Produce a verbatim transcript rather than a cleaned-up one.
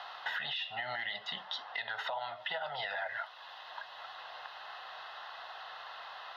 Flysch nummulitique est de forme pyramidale.